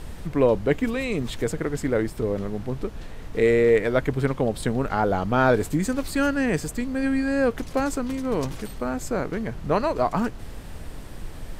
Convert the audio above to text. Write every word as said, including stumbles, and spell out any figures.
Por ejemplo, Becky Lynch, que esa creo que sí la he visto en algún punto. Eh, es la que pusieron como opción uno. A la madre, estoy diciendo opciones. Estoy en medio video. ¿Qué pasa, amigo? ¿Qué pasa? Venga. No, no. Ay.